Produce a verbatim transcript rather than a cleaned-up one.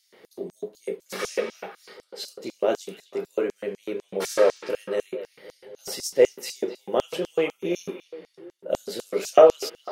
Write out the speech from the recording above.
obuke prošeta sa tim mlađim kategorijama i mi imamo kao treneri asistencije, pomažemo im i završava se